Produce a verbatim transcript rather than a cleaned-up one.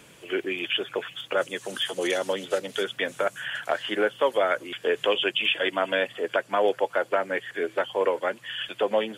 i wszystko sprawnie funkcjonuje, a moim zdaniem to jest pięta achillesowa i to, że dzisiaj mamy tak mało pokazanych zachorowań, to moim